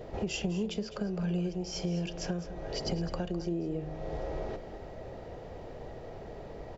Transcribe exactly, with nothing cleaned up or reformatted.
ишемическая болезнь сердца, стенокардия.